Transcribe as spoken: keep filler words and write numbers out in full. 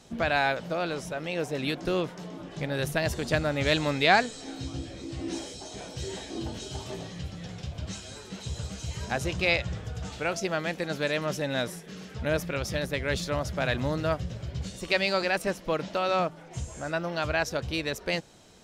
Para todos los amigos del YouTube que nos están escuchando a nivel mundial. Así que próximamente nos veremos en las nuevas producciones de Grudge Drums para el mundo. Así que, amigo, gracias por todo. Mandando un abrazo aquí. Despensa.